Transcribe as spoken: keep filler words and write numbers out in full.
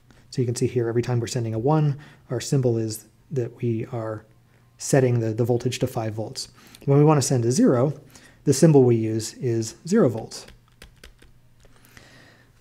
So you can see here, every time we're sending a one, our symbol is that we are setting the, the voltage to five volts. When we want to send a zero, the symbol we use is zero volts.